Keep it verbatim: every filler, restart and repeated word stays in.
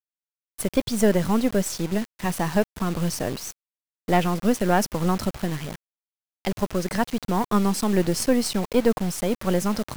Cet épisode est rendu possible grâce à Hub point Brussels, l'agence bruxelloise pour l'entrepreneuriat. Elle propose gratuitement un ensemble de solutions et de conseils pour les entrepreneurs